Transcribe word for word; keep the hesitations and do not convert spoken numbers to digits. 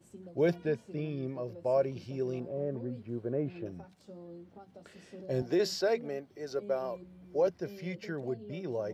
with the theme of body healing and rejuvenation. And this segment is about what the future would be like